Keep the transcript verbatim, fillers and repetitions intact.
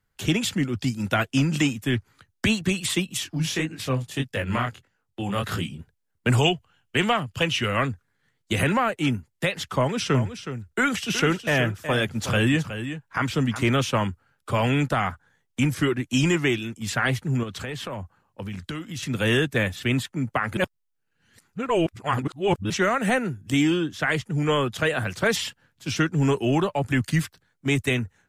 kendingsmelodien, der indledte B B C's udsendelser til Danmark under krigen. Men hov, hvem var prins Jørgen? Ja, han var en dansk kongesøn, kongesøn. yngste søn yngste af Frederik den tredje. Ham, som vi kender som kongen, der indførte enevælden i seksten tres og, og ville dø i sin rede, da svensken bankede. Jørgen, han levede seksten treoghalvtreds til sytten nul otte og blev gift med den